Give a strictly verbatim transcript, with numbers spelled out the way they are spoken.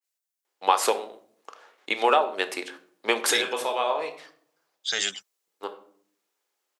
uma ação imoral, mentir. Mesmo que Sim. seja para salvar alguém. Seja... Não.